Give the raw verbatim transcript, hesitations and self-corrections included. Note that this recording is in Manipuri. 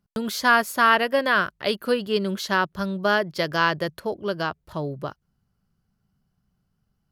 ꯅꯨꯡꯁꯥ ꯁꯥꯔꯒꯅ ꯑꯩꯈꯣꯏꯒꯤ ꯅꯨꯡꯁꯥ ꯐꯪꯕ ꯖꯒꯥꯗ ꯊꯣꯛꯂꯒ ꯐꯧꯕ꯫